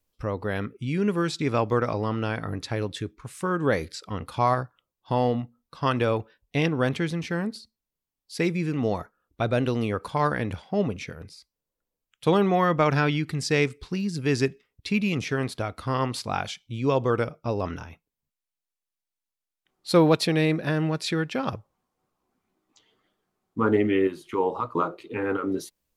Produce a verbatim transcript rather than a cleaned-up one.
program, University of Alberta alumni are entitled to preferred rates on car, home, condo, and renter's insurance. Save even more by bundling your car and home insurance. To learn more about how you can save, please visit tdinsurance.com slash UAlberta alumni. So what's your name and what's your job? My name is Joel Huckluck, and I'm the